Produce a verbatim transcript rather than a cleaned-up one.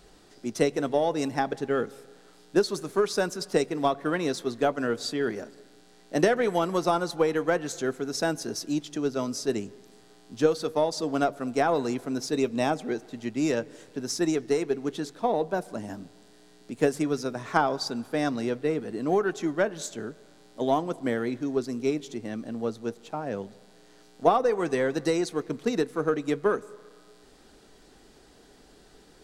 be taken of all the inhabited earth. This was the first census taken while Quirinius was governor of Syria. And everyone was on his way to register for the census, each to his own city. Joseph also went up from Galilee, from the city of Nazareth to Judea, to the city of David, which is called Bethlehem, because he was of the house and family of David, in order to register along with Mary, who was engaged to him and was with child. While they were there, the days were completed for her to give birth.